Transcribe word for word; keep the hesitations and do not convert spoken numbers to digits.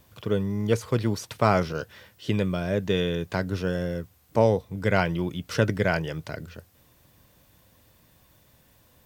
który nie schodził z twarzy Hiny Maedy także po graniu i przed graniem także.